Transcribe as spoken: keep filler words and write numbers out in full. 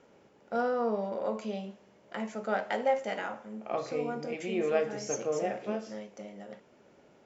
oh okay I forgot I left that out so one two three four five six seven eight nine ten eleven